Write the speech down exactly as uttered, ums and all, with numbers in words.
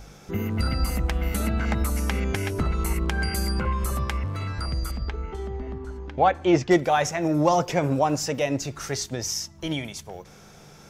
What is good, guys, and welcome once again to Christmas in Unisport.